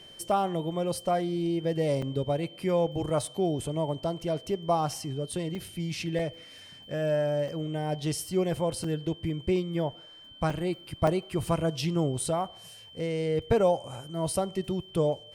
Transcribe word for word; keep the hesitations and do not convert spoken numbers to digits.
Quest'anno come lo stai vedendo? Parecchio burrascoso, no? Con tanti alti e bassi, situazione difficile, eh, una gestione forse del doppio impegno parecchio, parecchio farraginosa, eh, però nonostante tutto